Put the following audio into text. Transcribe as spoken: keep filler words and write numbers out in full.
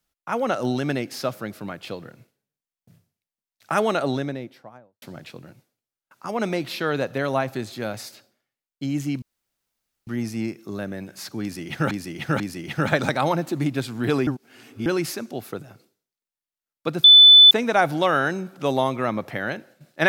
I want to eliminate suffering for my children. I want to eliminate trials for my children. I want to make sure that their life is just easy, breezy, lemon, squeezy, right? easy, right? easy, right? Like I want it to be just really, really simple for them. But the thing that I've learned the longer I'm a parent, and